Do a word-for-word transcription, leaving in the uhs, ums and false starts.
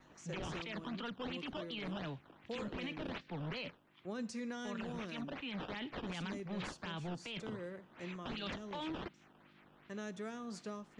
de hacer control político y de nuevo, ¿quién tiene que responder? Por la gestión presidencial se llama Gustavo Petro. Y los once